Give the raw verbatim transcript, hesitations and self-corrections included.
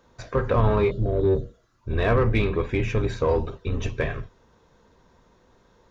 Export-only model, never being officially sold in Japan.